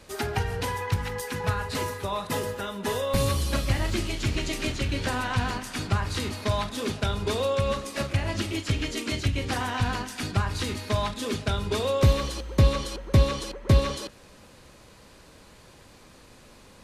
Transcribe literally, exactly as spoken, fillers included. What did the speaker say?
Bate forte o tambor, eu quero a tique tique tique tique tá. Bate forte o tambor, eu quero a tique tique tique tique tá. Bate forte o tambor.